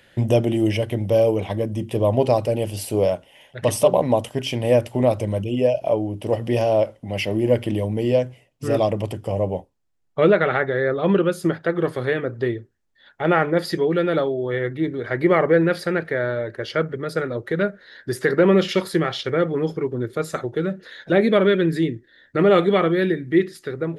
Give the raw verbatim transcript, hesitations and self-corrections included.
دبليو جاك ان باو والحاجات دي بتبقى متعة تانية في السواقة. اكيد بس طبعا طبعا. ما اعتقدش ان هي هتكون اعتمادية او تروح بيها مشاويرك اليومية زي مم. العربيات الكهرباء. هقول لك على حاجه، هي الامر بس محتاج رفاهيه ماديه. انا عن نفسي بقول انا لو هجيب هجيب عربيه لنفسي انا ك- كشاب مثلا او كده، لاستخدام انا الشخصي مع الشباب ونخرج ونتفسح وكده، لا اجيب عربيه بنزين. انما لو اجيب عربيه للبيت استخدام